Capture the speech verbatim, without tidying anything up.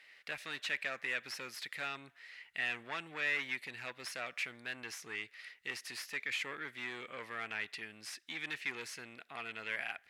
Definitely check out the episodes to come. And one way you can help us out tremendously is to stick a short review over on iTunes, even if you listen on another app.